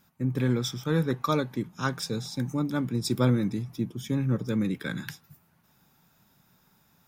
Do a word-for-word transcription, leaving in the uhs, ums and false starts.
Entre los usuarios de Collective Access se encuentran principalmente instituciones norteamericanas.